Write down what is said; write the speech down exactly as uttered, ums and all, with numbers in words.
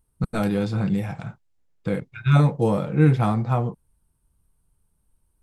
那我觉得是很厉害的。对，反正我日常他